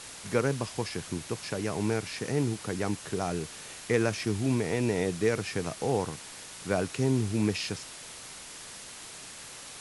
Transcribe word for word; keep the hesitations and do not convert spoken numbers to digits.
התגרה בחושך מתוך שהיה אומר שאין הוא קיים כלל, אלא שהוא מעין העדר של האור, ועל כן הוא משס...